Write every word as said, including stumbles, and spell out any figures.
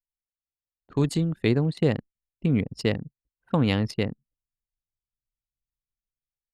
途经肥东县、定远县、凤阳县。